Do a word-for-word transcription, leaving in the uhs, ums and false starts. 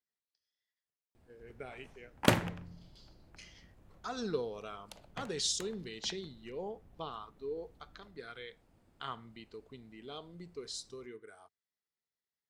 Eh, dai. Allora, adesso invece io vado a cambiare ambito, quindi l'ambito è storiografico.